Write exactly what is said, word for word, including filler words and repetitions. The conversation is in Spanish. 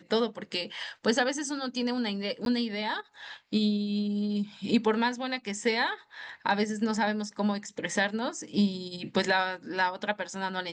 todo, porque pues a veces uno tiene una, ide- una idea y, y por más buena que sea, a veces no sabemos cómo expresarnos y pues la, la otra persona no le